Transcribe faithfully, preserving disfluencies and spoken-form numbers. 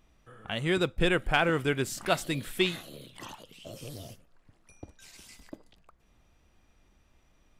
I hear the pitter-patter of their disgusting feet.